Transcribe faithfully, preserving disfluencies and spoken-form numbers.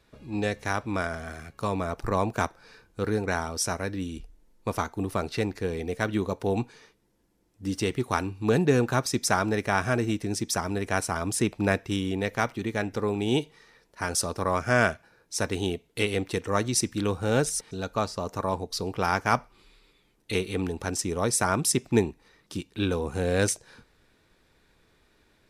นะครับมาก็มาพร้อมกับเรื่องราวสาระดีมาฝากคุณผู้ฟังเช่นเคยนะครับอยู่กับผมดีเจพี่ขวัญเหมือนเดิมครับ สิบสามนาฬิกาห้านาที ถึง สิบสามนาฬิกาสามสิบนาทีนะครับอยู่ด้วยกันตรงนี้ทางสทรห้าสัตหีบ เอ เอ็ม เจ็ดร้อยยี่สิบ กิโลเฮิรตซ์แล้วก็สทรหกสงขลาครับ เอ เอ็ม หนึ่งพันสี่ร้อยสามสิบเอ็ด กิโลเฮิรตซ์